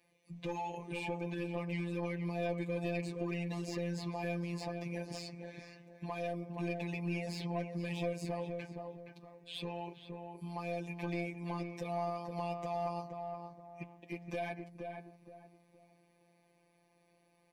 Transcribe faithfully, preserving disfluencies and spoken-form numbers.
Though Shobindra don't use the word Maya because in explainable sense Maya means something else. Maya literally means what measures out. So, so Maya literally matra, mata, it, it that, that, that.